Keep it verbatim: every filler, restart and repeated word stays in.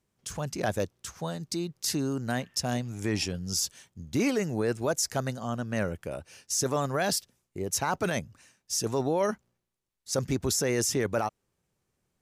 twenty, I've had twenty-two nighttime visions dealing with what's coming on America. Civil unrest, it's happening. Civil war, some people say is here, but I'll